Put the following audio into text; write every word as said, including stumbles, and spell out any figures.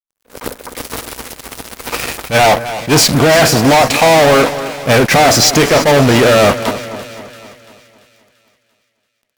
Now, this grass is a lot taller, and it tries to stick up on the uh,